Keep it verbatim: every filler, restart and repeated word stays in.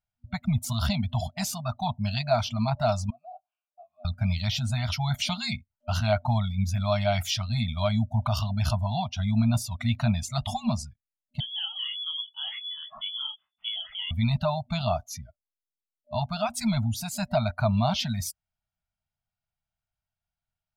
פק מצרכים בתוך עשר דקות מרגע השלמת ההזמנה, אבל כנראה שזה איכשהו אפשרי. אחרי הכל, אם זה לא היה אפשרי, לא היו כל כך הרבה חברות שהיו מנסות להיכנס לתחום הזה. תבין את האופרציה. האופרציה מבוססת על הקמה של